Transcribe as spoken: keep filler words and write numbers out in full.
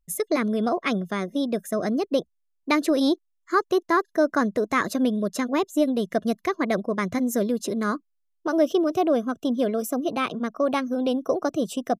sức làm người mẫu ảnh và ghi được dấu ấn nhất định. Đáng chú ý, hot TikToker còn tự tạo cho mình một trang web riêng để cập nhật các hoạt động của bản thân rồi lưu trữ nó. Mọi người khi muốn theo đuổi hoặc tìm hiểu lối sống hiện đại mà cô đang hướng đến cũng có thể truy cập